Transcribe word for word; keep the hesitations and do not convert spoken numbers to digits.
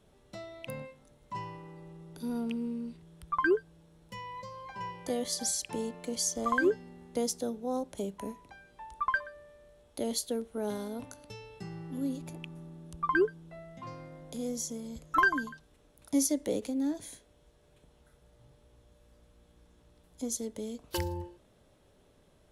Um, there's the speaker set, there's the wallpaper, there's the rug. We can... Is it me? Is it big enough? Is it big?